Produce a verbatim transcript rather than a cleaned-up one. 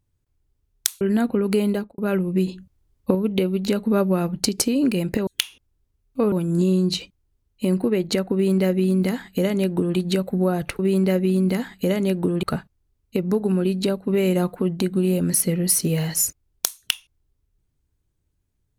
Olunaku lugenda kuba lubi. Obudde bujja kuba bwa butiti ng'empewo nnyingi. Enkuba ejja kubindabinda era n'eggulu lijja kubwatu kubindabinda era n'eggulu lika. Ebbugumu lijja kubeera ku diguli emu Celsius.